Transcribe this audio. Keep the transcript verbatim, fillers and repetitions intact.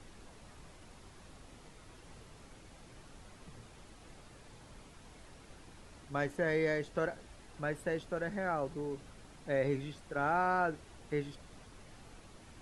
Mas isso aí é a história. Mas isso é a história real do. É registrado. Regis-